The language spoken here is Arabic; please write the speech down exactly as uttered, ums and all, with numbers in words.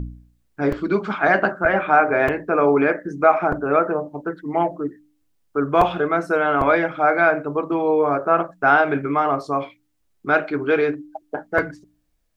هيفيدوك في حياتك في اي حاجه. يعني انت لو لعبت سباحه، انت دلوقتي لو اتحطيت في موقف في البحر مثلا او اي حاجه، انت برضو هتعرف تتعامل بمعنى صح. مركب غرقت، تحتاج